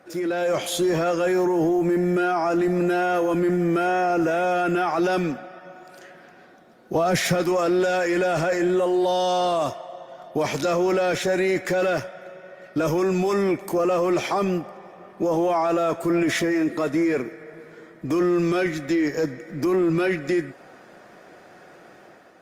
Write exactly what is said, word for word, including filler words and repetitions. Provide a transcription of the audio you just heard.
لا يحصيها غيره مما علمنا ومما لا نعلم، وأشهد أن لا إله إلا الله وحده لا شريك له، له الملك وله الحمد وهو على كل شيء قدير، ذو المجد ذو المجد